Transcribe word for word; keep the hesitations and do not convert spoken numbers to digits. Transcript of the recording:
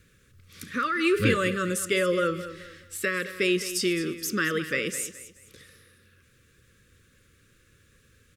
How are you feeling on the scale of sad face to smiley face?